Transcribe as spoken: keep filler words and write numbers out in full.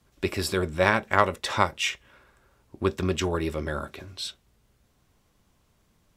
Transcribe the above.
because they're that out of touch with the majority of Americans.